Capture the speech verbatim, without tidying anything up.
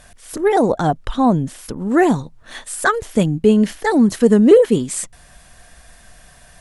Thrill upon thrill. Something being filmed for the movies.